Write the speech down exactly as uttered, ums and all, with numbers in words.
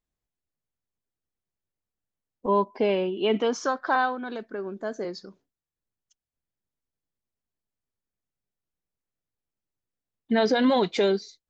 Ok, y entonces tú a cada uno le preguntas eso. No son muchos.